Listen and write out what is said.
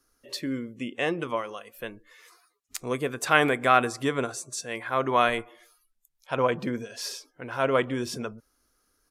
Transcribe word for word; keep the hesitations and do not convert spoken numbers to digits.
to the end of our life and looking at the time that God has given us and saying, how do I, how do I do this? And how do I do this in the